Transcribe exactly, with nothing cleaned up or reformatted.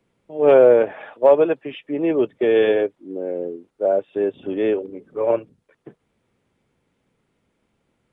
قابل پیش بینی بود که بحث سوریه اومیکرون